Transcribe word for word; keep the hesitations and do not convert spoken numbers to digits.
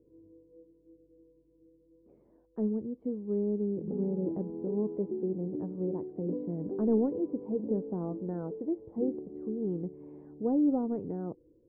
I want you to really, really absorb this feeling of relaxation. And I want you to take yourself now to this place between where you are right now